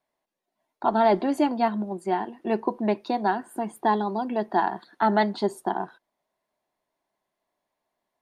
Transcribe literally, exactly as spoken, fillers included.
Pendant la Deuxième Guerre mondiale, le couple McKenna s'installe en Angleterre, à Manchester.